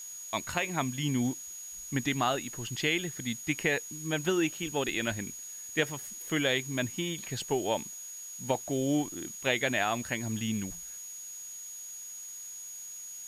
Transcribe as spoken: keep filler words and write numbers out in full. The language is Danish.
omkring ham lige nu, men det er meget i potentiale, fordi det kan, man ved ikke helt, hvor det ender hen. Derfor føler jeg ikke, at man helt kan spå om, hvor gode brikkerne er omkring ham lige nu.